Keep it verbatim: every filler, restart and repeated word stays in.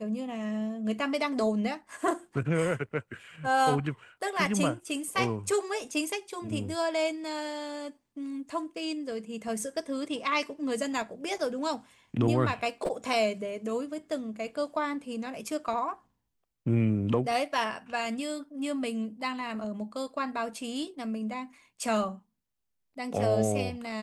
kiểu như là người ta mới đang đồn đấy. Ờ, Ồ nhưng tức thế là nhưng mà chính chính ừ sách chung ấy, chính sách chung thì ừ đưa lên ờ, ừm, thông tin rồi thì thời sự các thứ thì ai cũng người dân nào cũng biết rồi đúng không? đúng Nhưng rồi. mà cái cụ thể để đối với từng cái cơ quan thì nó lại chưa có. Ừ đúng. Đấy, và và như như mình đang làm ở một cơ quan báo chí là mình đang chờ đang Ồ chờ xem là